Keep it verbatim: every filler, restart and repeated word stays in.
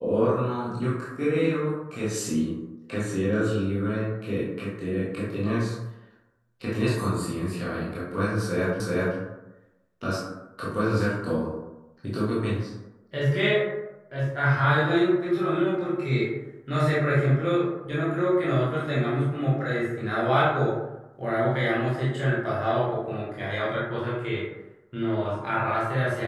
Horno, yo creo que sí, que si eres libre, que, que, te, que tienes, que tienes conciencia, vaya, que puedes hacer, hacer las, que puedes hacer todo. ¿Y tú qué opinas? Es que, es- ajá, yo también pienso lo mismo porque, no sé, por ejemplo, yo no creo que nosotros tengamos como predestinado algo por algo que hayamos hecho en el pasado o como que haya otra cosa que nos arrastre hacia